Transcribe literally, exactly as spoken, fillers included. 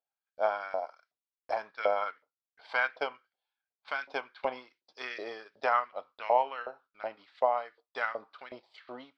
uh, and uh, Phantom Phantom twenty uh, down a dollar ninety five, down twenty three